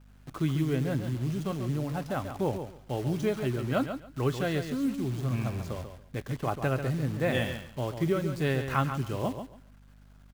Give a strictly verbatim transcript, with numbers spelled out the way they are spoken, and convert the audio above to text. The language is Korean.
그 이후에는 이 우주선 운용을 하지 않고 어, 우주에 가려면 러시아의 소유주 우주선을 타고서 네, 그렇게 왔다 갔다 했는데 네. 어, 드디어 이제 다음 주죠.